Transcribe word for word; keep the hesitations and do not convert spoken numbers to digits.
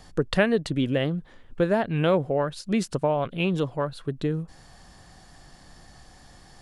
pretended to be lame, but that no horse, least of all an angel horse, would do.